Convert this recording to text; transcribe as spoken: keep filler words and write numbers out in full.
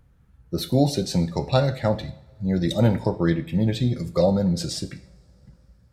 The school sits in Copiah County, near the unincorporated community of Gallman, Mississippi.